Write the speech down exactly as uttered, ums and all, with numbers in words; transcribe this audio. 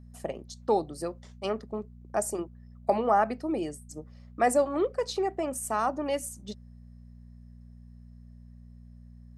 frente, todos, eu tento com, assim, como um hábito mesmo. Mas eu nunca tinha pensado nesse de